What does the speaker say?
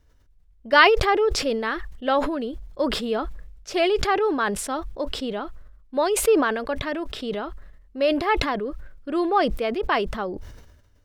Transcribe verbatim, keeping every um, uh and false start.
ଗାଈଠାରୁ ଛେନା, ଲହୁଣୀ ଓ ଘିଅ, ଛେଳିଠାରୁ ମାଂସ ଓ କ୍ଷୀର, ମଇଁଷିମାନଙ୍କଠାରୁ କ୍ଷୀର, ମେଣ୍ଢାଠାରୁ ରୁମ ଇତ୍ୟାଦି ପାଇଥାଉ ।